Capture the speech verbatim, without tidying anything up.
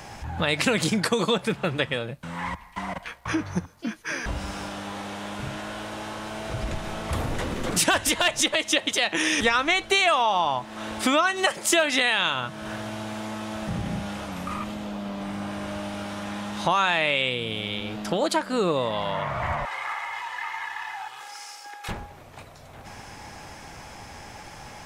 まあ駅の銀行強盗なんだけどね。ちょちょちょちょちょやめてよ、不安になっちゃうじゃん。はい到着。